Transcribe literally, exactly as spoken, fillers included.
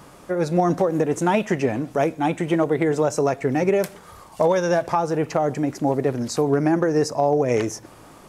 It was more important that it's nitrogen, right? Nitrogen over here is less electronegative, or whether that positive charge makes more of a difference. So remember this always